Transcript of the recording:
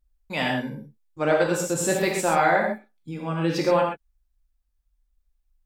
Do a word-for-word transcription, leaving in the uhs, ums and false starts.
and whatever the specifics are, you wanted it to go on